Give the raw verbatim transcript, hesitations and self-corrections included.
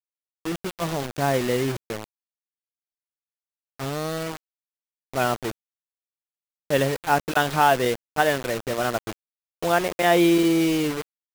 y le dice, ah, banana fish. El Atlan Jade, Halen Ren, banana fish. Un anime ahí